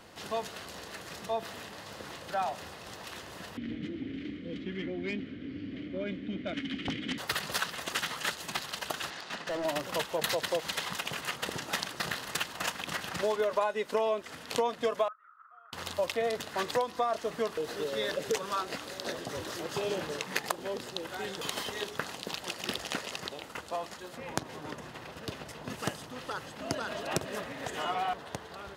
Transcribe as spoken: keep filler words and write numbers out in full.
Hop, hop, bravo. See we go in, go in two times. Come on, hop, hop, hop, hop. Move your body front, front your body. Okay, on front part of your body. Here, one. Two touch, two touch, two touch.